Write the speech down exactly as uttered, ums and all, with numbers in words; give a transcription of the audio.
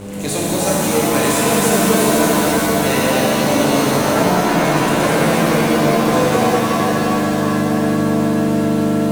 que son cosas que parecen